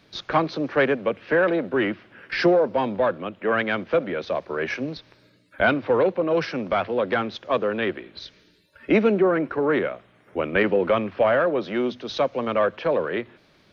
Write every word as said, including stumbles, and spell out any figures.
concentrated but fairly brief shore bombardment during amphibious operations, and for open ocean battle against other navies. Even during Korea, when naval gunfire was used to supplement artillery,